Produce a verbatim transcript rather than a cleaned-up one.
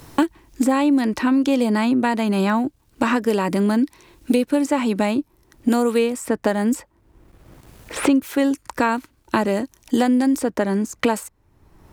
जाय मोनथाम गेलेनाय बादायनायाव बाहागो लादोंमोन, बेफोर जाहैबाय नर्वे शतरन्ज, सिंकफील्ड काप आरो लन्दन शतरन्ज क्लासिक।